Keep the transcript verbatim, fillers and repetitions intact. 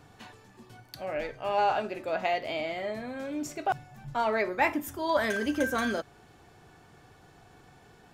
Alright, uh, I'm gonna go ahead and skip up. Alright, we're back at school, and Rikei's on the